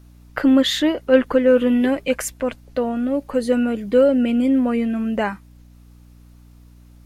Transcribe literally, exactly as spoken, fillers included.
КМШ өлкөлөрүнө экспорттоону көзөмөлдөө менин моюнумда.